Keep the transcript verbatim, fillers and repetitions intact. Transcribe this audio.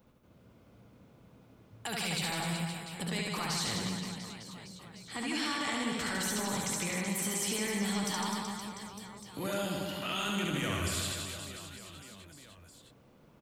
Okay, Charlie, the big question. Have you had any personal experiences here in the hotel? Well, I'm gonna be honest.